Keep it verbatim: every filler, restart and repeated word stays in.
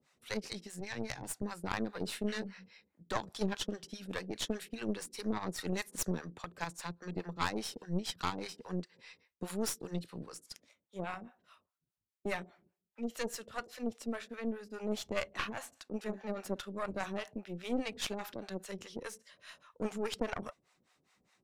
oberflächliche Serie erstmal sein, aber ich finde, doch, die hat schon Tiefe. Da geht schon viel um das Thema, was wir letztes Mal im Podcast hatten, mit dem Reich und nicht reich und bewusst und nicht bewusst. Ja, ja. Nichtsdestotrotz finde ich zum Beispiel, wenn du so Nächte hast, und wir haben uns darüber unterhalten, wie wenig Schlaf dann tatsächlich ist, und wo ich dann auch